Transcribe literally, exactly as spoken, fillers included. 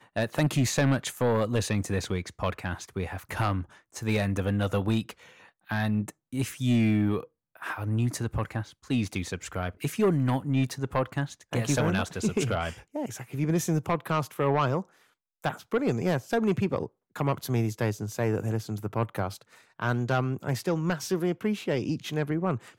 Uh, thank you so much for listening to this week's podcast. We have come to the end of another week. And if you are new to the podcast, please do subscribe. If you're not new to the podcast, get someone else to subscribe. Yeah, exactly. If you've been listening to the podcast for a while, that's brilliant. Yeah, so many people come up to me these days and say that they listen to the podcast. And um, I still massively appreciate each and every one.